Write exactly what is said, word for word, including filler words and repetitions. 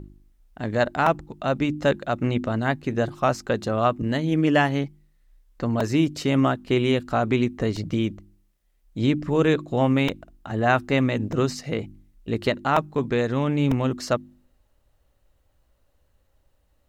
اگر آپ کو ابھی تک اپنی پناہ کی درخواست کا جواب نہیں ملا ہے تو مزید چھ ماہ کے لیے قابل تجدید۔ یہ پورے قومی علاقے میں درست ہے، لیکن آپ کو بیرونی ملک سب